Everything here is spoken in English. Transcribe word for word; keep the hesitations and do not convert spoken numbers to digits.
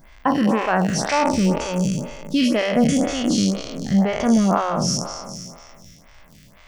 After the staff meeting, you get better teaching and better marks.